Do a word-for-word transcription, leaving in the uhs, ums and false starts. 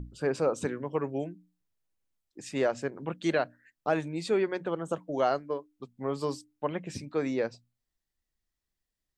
O sea, sería un mejor boom si hacen, porque mira, al inicio obviamente van a estar jugando los primeros dos, ponle que cinco días,